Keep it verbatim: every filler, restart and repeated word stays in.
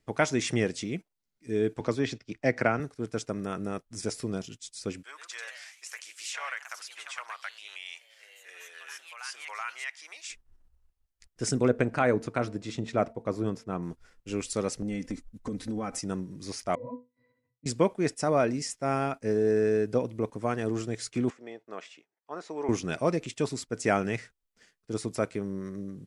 po każdej śmierci pokazuje się taki ekran, który też tam na, na zwiastunę czy coś był, gdzie jest taki wisiorek tam z pięcioma takimi yy, symbolami jakimiś. Te symbole pękają co każde dziesięć lat, pokazując nam, że już coraz mniej tych kontynuacji nam zostało. I z boku jest cała lista yy, do odblokowania różnych skillów i umiejętności. One są różne, od jakichś ciosów specjalnych, które są całkiem